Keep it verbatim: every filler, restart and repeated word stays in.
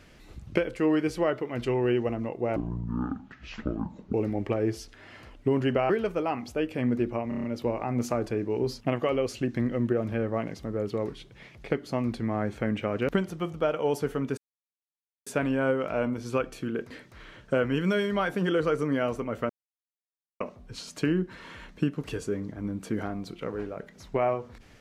Bit of jewellery, this is where I put my jewellery when I'm not wearing it, all in one place. Laundry bag. I really love the lamps, they came with the apartment as well, and the side tables. And I've got a little sleeping Umbreon here right next to my bed as well, which clips onto my phone charger. Prints above the bed are also from Desenio, um, this is like two lit. Um, even though you might think it looks like something else that my friend got. It's just two people kissing and then two hands, which I really like as well.